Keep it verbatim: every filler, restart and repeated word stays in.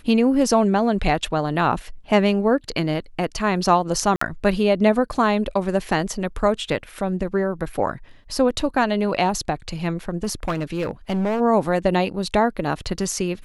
He knew his own melon patch well enough, having worked in it at times all the summer, but he had never climbed over the fence and approached it from the rear before, so it took on a new aspect to him from this point of view, and moreover the night was dark enough to deceive